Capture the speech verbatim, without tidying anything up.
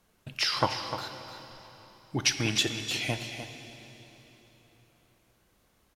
A trunk, which means it can't